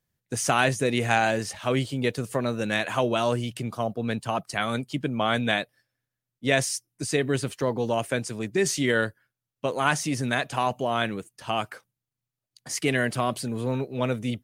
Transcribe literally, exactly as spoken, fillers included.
the size that he has, how he can get to the front of the net, how well he can complement top talent. Keep in mind that, yes, the Sabres have struggled offensively this year, but last season that top line with Tuch, Skinner, and Thompson was one, one of the